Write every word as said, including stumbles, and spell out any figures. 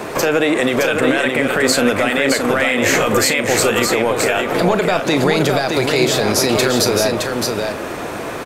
and you've got a dramatic increase in the dynamic range of the samples that you can look at. And what about the range of applications in terms of that?